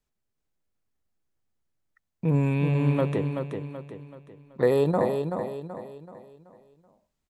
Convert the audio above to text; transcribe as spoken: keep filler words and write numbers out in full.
Mm, ok. Bueno,